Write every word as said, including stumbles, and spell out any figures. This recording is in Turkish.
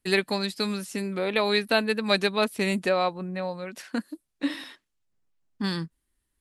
şeyleri konuştuğumuz için böyle. O yüzden dedim acaba senin cevabın ne olurdu? Hmm.